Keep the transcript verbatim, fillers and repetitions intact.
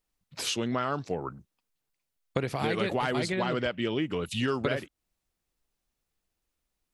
swing my arm forward. But if I get, like, why was why would that be illegal if you're ready?